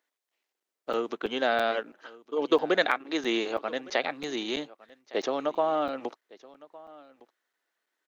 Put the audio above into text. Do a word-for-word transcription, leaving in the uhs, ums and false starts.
Ừ, và kiểu như là tôi, tôi không biết nên ăn cái gì hoặc là nên tránh ăn cái gì ấy, để cho nó có mục